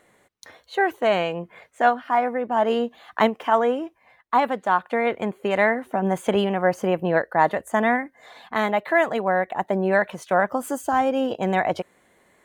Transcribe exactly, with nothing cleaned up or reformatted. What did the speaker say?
Sure thing. So, hi, everybody. I'm Kelly. I have a doctorate in theater from the City University of New York Graduate Center, and I currently work at the New York Historical Society in their education.